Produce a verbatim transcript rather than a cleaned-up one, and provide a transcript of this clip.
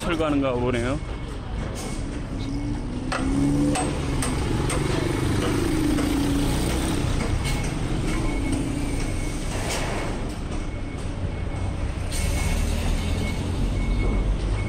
철거하는가 보네요.